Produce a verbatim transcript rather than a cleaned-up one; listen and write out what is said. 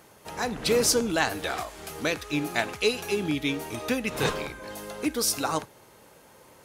And Jason Landau met in an A A meeting in twenty thirteen. It was love.